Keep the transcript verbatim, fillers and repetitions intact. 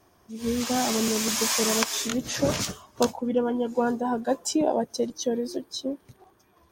Gihinga Abanyabugesera baca ibico, bakubira Abanyarwanda hagati babatera icyorezo kimwe